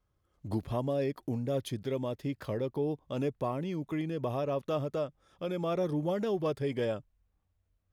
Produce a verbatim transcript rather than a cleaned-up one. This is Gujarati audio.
ગુફામાં એક ઊંડા છિદ્રમાંથી ખડકો અને પાણી ઉકળીને બહાર આવતાં હતાં અને મારાં રૂંવાડાં ઊભાં થઈ ગયાં.